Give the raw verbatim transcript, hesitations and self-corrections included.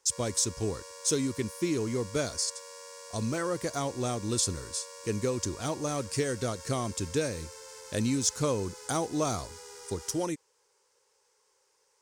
Spike support so you can feel your best. America Out Loud listeners can go to out loud care dot com today and use code OUTLOUD for twenty